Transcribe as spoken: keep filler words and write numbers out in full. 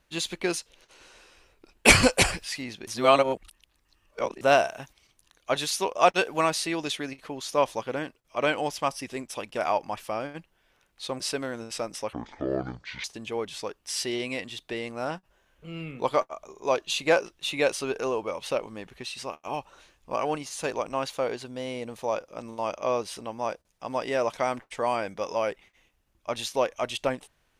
just because, excuse me, there, I just thought, I don't, when I see all this really cool stuff, like I don't, I don't automatically think to like get out my phone. So I'm similar in the sense like I just enjoy just like seeing it and just being there. Mm. Like, I, like she gets she gets a, bit, a little bit upset with me because she's like, oh, like I want you to take like nice photos of me and of like and like us, and I'm like, I'm like, yeah, like I am trying, but like, I just like I just don't